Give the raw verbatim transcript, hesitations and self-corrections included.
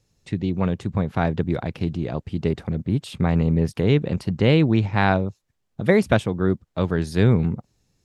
to the one oh two point five W I K D L P Daytona Beach. My name is Gabe, and today we have a very special group over Zoom.